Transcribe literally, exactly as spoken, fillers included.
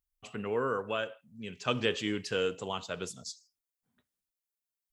entrepreneur, or what, you know, tugged at you to to launch that business?